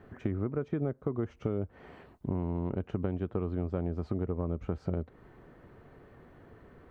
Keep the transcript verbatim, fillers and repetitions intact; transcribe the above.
chcieli wybrać jednak kogoś, czy, czy będzie to rozwiązanie zasugerowane przez